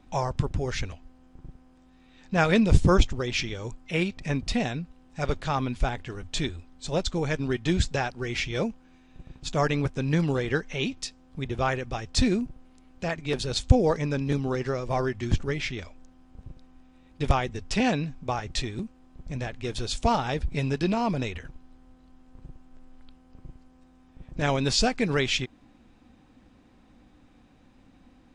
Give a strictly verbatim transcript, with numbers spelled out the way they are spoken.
are proportional. Now in the first ratio, eight and ten have a common factor of two. So let's go ahead and reduce that ratio. Starting with the numerator eight, we divide it by two. That gives us four in the numerator of our reduced ratio. Divide the ten by two, and that gives us five in the denominator. Now in the second ratio,